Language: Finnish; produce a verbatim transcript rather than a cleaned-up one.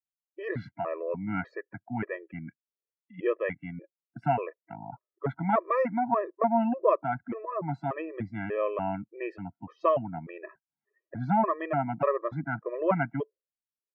irstailu on myös sitten kuitenkin jotenkin sallittavaa. Koska mä, mä, mä, voin, mä voin luvata, että kyllä maailmassa on ihmisiä, joilla on niin sanottu saunaminä. Ja se saunaminä mä tarkoitan sitä, että kun mä luon näitä juttuja,